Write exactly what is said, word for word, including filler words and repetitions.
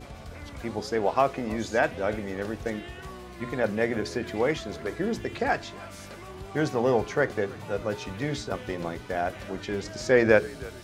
People say, well, how can you use that, Doug? I mean, everything, you can have negative situations, but here's the catch. Here's the little trick that, that lets you do something like that, which is to say that